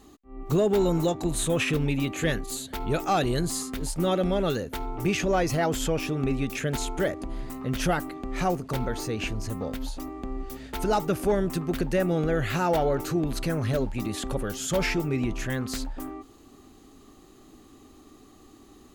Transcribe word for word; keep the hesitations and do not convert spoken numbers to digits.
Global and local social media trends. Your audience is not a monolith. Visualize how social media trends spread and track how the conversations evolves. Fill out the form to book a demo and learn how our tools can help you discover social media trends